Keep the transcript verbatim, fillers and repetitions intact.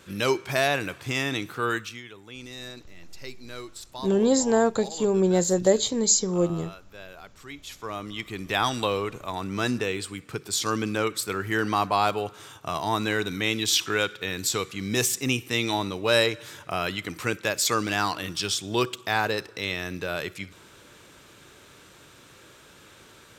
notepad and a pen, encourage you to lean in and take notes. Ну, не знаю, какие у меня задачи на сегодня. Preach from, you can download on Mondays. We put the sermon notes that are here in my Bible uh, on there, the manuscript, and so if you miss anything on the way, uh, you can print that sermon out and just look at it, and uh, if you